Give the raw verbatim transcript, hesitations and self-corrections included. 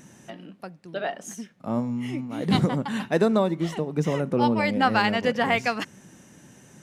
Pagtulong. The best. Um, I don't, I don't know. Gusto, gusto ko lang tulong. Awkward na ba? Nadyajahe ka ba?